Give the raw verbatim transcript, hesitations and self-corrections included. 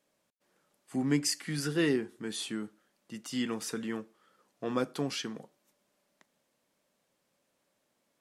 Vous m'excuserez, monsieur, dit-il en saluant, on m'attend chez moi.